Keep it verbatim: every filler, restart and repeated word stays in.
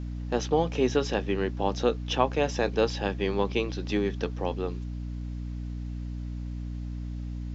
As more cases have been reported, childcare centres have been working to deal with the problem.